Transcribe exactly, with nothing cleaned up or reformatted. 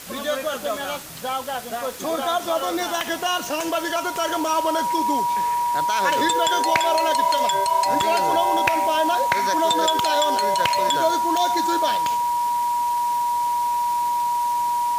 সরকার যত নেতা খেতে আর সাংবাদিকদের তাকে মা বোনের তুতু হিজড়াকে গোবরা না দিচ্ছে না হিজড়া কোনো অনুদান পায় না কোনো অনুদান চাইও না কোনো কিছুই পায় না